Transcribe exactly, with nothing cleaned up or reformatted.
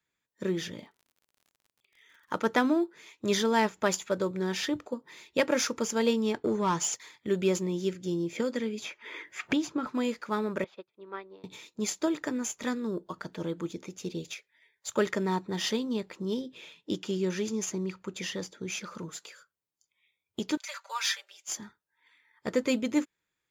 рыжие. А потому, не желая впасть в подобную ошибку, я прошу позволения у вас, любезный Евгений Федорович, в письмах моих к вам обращать внимание не столько на страну, о которой будет идти речь, сколько на отношение к ней и к ее жизни самих путешествующих русских. И тут легко ошибиться. От этой беды